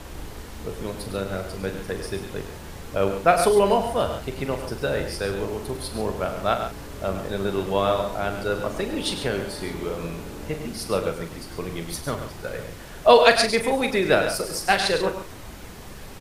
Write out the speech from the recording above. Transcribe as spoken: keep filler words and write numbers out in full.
But if you want to learn how to meditate simply, uh, that's all on offer, kicking off today. So we'll, we'll talk some more about that um, in a little while. And um, I think we should go to um, Hippie Slug, I think he's calling himself today. Oh, actually, before we do that, so actually, I'd like